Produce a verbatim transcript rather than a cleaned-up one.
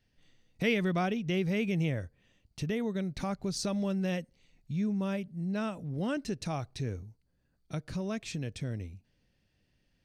Hey everybody, Dave Hagan here. Today we're going to talk with someone that you might not want to talk to, a collection attorney.